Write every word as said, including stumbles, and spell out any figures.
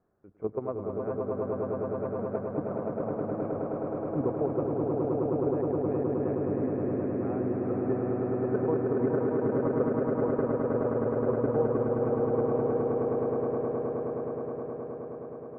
Čo to má znamená? Do poza.